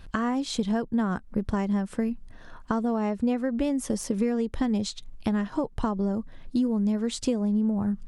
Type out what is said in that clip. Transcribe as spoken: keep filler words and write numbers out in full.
"I should hope not," replied Humphrey, "although I have never been so severely punished, and I hope, Pablo, you will never steal any more."